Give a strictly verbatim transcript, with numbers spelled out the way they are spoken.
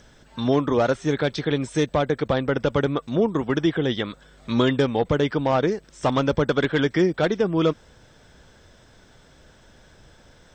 மூன்று அரசியல் கட்சிகளின் செயற்பாட்டுக்கு பயன்படுத்தப்படும் மூன்று விடுதிகளையும் மீண்டும் ஒப்படைக்குமாறு சம்பந்தப்பட்டவர்களுக்கு கடிதம் மூலம்